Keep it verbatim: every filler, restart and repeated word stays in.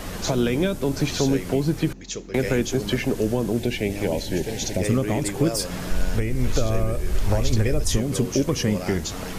verlängert und sich somit positiv ein Verhältnis zwischen Ober- und Unterschenkel auswirkt. Also nur ganz kurz, wenn, der, wenn in Relation zum Oberschenkel